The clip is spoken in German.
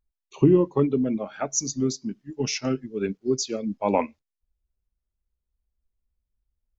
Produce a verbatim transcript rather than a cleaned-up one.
Früher konnte man nach Herzenslust mit Überschall über den Ozean ballern.